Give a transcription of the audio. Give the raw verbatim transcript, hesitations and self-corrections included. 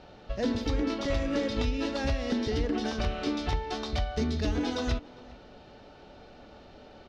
el fuente de vida eterna.